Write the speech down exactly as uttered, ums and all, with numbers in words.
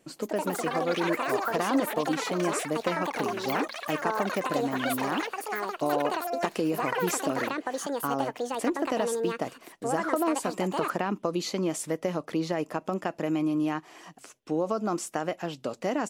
Vstupe sme si hovorili o chráme povýšenia Svätého Kríža, aj kaplnke premenenia, o takej jeho histórii. Ale chcem sa teraz spýtať, zachoval sa tento chrám povýšenia Svätého Kríža aj kaplnka premenenia v pôvodnom stave až doteraz?